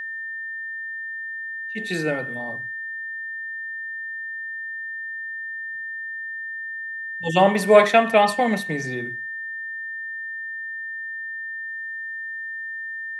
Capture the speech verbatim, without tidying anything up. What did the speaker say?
Hiç izlemedim abi. O zaman biz bu akşam Transformers mı izleyelim?